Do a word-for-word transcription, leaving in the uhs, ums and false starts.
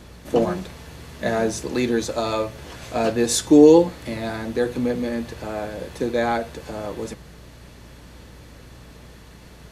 formed as leaders of uh, this school, and their commitment uh, to that uh, was